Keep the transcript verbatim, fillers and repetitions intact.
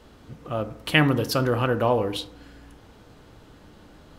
a camera that's under a hundred dollars,